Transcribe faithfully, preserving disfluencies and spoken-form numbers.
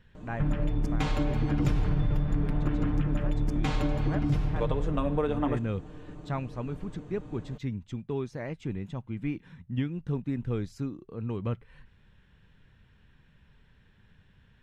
Có tốc số năm cho năm. Trong sáu mươi phút trực tiếp của chương trình, chúng tôi sẽ chuyển đến cho quý vị những thông tin thời sự nổi bật.